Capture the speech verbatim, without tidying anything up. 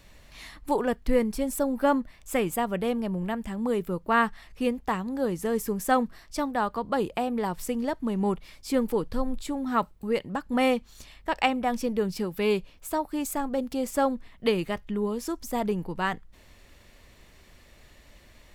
Vụ lật thuyền trên sông Gâm xảy ra vào đêm ngày năm tháng mười vừa qua khiến tám người rơi xuống sông, trong đó có bảy em là học sinh lớp mười một, trường phổ thông trung học huyện Bắc Mê. Các em đang trên đường trở về sau khi sang bên kia sông để gặt lúa giúp gia đình của bạn.